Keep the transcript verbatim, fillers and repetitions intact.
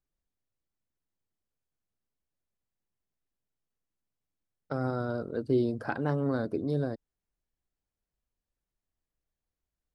À, vậy thì khả năng là kiểu như là